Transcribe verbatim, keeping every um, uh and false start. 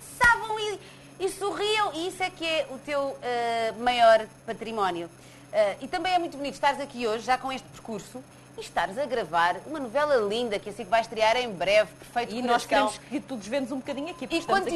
estavam e, e sorriam, e isso é que é o teu uh, maior património. Uh, e também é muito bonito estares aqui hoje, já com este percurso, e estares a gravar uma novela linda que assim que vai estrear em breve, Perfeito Coração. E nós queremos que tu desvendes um bocadinho aqui. E